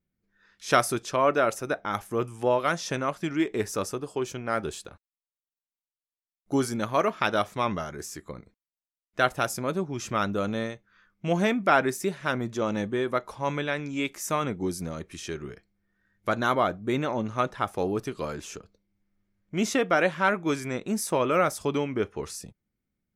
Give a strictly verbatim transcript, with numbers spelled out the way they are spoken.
شصت و چهار درصد افراد واقعا شناختی روی احساسات خودشون نداشتن. گزینه‌ها رو هدفمند بررسی کنید. در تصمیمات هوشمندانه مهم بررسی همه جانبه و کاملا یکسان گزینه‌های پیش روه و نباید بین آنها تفاوتی قائل شد. میشه برای هر گزینه این سوالا رو از خودمون بپرسیم.